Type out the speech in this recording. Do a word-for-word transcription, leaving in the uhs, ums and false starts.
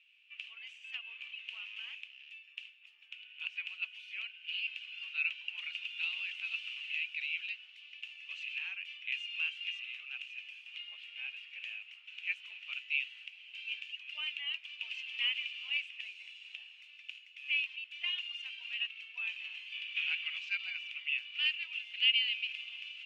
con ese sabor único a mar. Hacemos la fusión y nos dará como resultado esta gastronomía increíble. Cocinar es más que seguir una receta. Cocinar es crear. Es compartir. Y en Tijuana, cocinar es nuestra identidad. Te invitamos a comer a Tijuana. A conocer la gastronomía más revolucionaria de México.